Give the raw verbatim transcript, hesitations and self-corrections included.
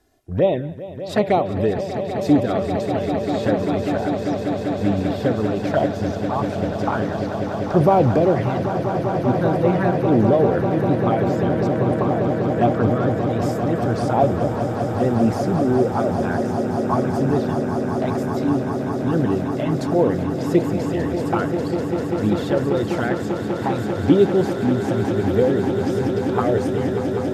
Then, check out this two thousand twenty Chevrolet Trax. The Chevrolet Trax's optional tires provide better handling because they have a lower fifty-five series profile that provides a stiffer sidewall than the Subaru Outback Onyx Edition, X T, Limited, and Touring sixty series tires. The Chevrolet Trax has vehicle speed-sensitive variable assisted power steering